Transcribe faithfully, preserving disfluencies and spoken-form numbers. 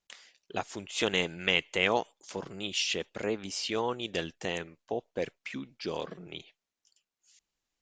La funzione meteo fornisce previsioni del tempo per più giorni.